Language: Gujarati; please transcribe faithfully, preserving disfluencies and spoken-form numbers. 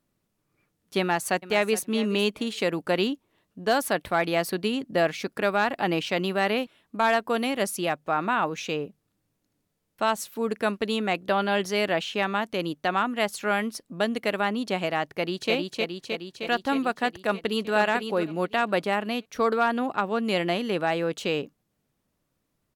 જેમાં સત્યાવીસમી મેથી શરૂ કરી દસ અઠવાડિયા સુધી દર શુક્રવાર અને શનિવારે બાળકોને રસી આપવામાં આવશે. ફાસ્ટ ફૂડ કંપની મેકડોનલ્ડ્સે રશિયામાં તેની તમામ રેસ્ટોરન્ટ્સ બંધ કરવાની જાહેરાત કરી છે. પ્રથમ વખત કંપની દ્વારા કોઈ મોટા બજારને છોડવાનો આવો નિર્ણય લેવાયો છે.